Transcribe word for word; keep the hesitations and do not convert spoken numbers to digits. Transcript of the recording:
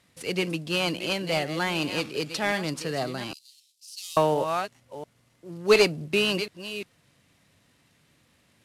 It didn't begin in that lane. It, it turned into that lane. So with it being